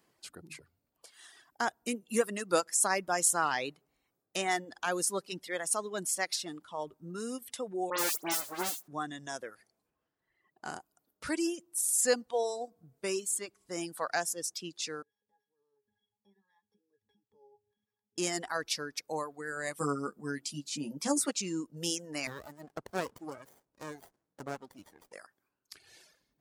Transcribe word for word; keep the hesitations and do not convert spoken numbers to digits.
Scripture. Uh, and you have a new book, Side by Side, and I was looking through it. I saw the one section called Move Toward or Greet One Another. Uh, pretty simple, basic thing for us as teachers in our church or wherever we're teaching. Tell us what you mean there, and then apply it to us as the Bible teachers there.